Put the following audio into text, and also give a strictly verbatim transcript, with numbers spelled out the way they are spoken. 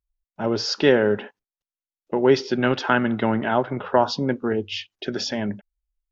I was scared, but wasted no time in going out and crossing the bridge to the sandbank.